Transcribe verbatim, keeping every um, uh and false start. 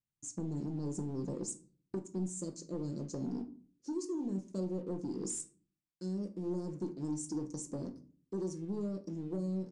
from my amazing readers. It's been such a wild journey. Here's one of my favorite reviews. I love the honesty of this book. It is real and raw